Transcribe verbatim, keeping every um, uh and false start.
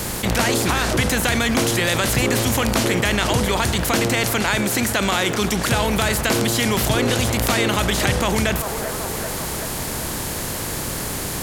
Gleichen. Ah, bitte sei mal nun still, ey, was redest du von Googling? Deine Audio hat die Qualität von einem Singster-Mic. Und du Clown weißt, dass mich hier nur Freunde richtig feiern, habe ich halt paar hundert...